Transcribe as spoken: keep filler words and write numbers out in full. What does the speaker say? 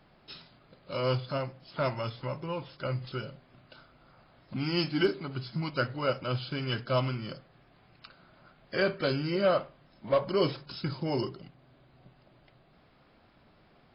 э, сам, сам ваш вопрос в конце. Мне интересно, почему такое отношение ко мне. Это не вопрос к психологам.